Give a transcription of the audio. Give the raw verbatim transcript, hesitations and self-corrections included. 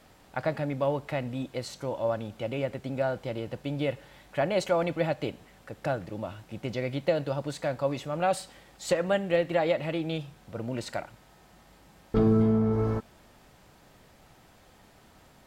akan kami bawakan di Astro Awani. Tiada yang tertinggal, tiada yang terpinggir. Kerana Astro Awani prihatin, kekal di rumah. Kita jaga kita untuk hapuskan COVID sembilan belas. Segmen Realiti Rakyat hari ini bermula sekarang.